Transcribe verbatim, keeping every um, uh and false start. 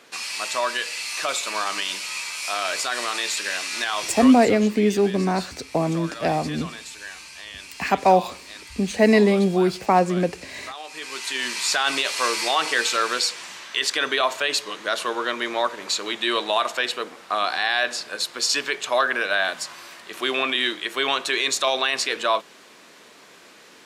My target customer, I mean. Uh, it's not gonna be on Instagram. Now, Dezember irgendwie so gemacht und ähm, habe auch ein Channeling, wo ich quasi mit to sign me up for lawn care service, it's going to be off Facebook. That's where we're going to be marketing. So we do a lot of Facebook uh, ads, uh, specific targeted ads. If we want to, if we want to install landscape jobs.